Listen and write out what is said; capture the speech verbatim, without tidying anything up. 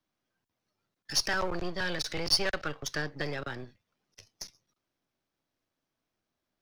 Està unida a l'església pel costat de llevant.